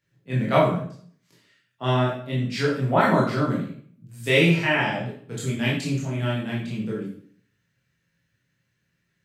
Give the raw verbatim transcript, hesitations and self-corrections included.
in the government. Uh, in, Ger in Weimar Germany, they had, between nineteen twenty-nine and nineteen thirty,